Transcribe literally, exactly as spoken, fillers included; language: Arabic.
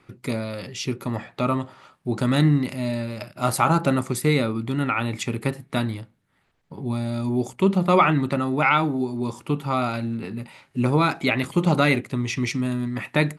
شركة محترمة، وكمان آه، أسعارها تنافسية دونا عن الشركات التانية. و- وخطوطها طبعا متنوعة، و- وخطوطها ال- اللي هو يعني خطوطها دايركت، مش مش م- محتاج